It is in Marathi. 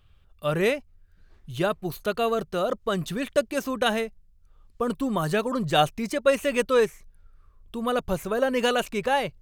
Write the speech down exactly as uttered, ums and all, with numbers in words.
अरे! या पुस्तकावर तर पंचवीस टक्के सूट आहे, पण तू माझ्याकडून जास्तीचे पैसे घेतोयस. तू मला फसवायला निघालास की काय?